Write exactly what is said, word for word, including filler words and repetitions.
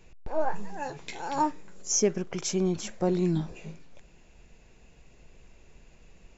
все приключения чиполлино